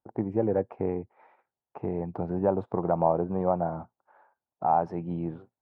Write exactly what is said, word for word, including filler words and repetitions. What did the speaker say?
artificial era que, que entonces ya los programadores no iban a, a seguir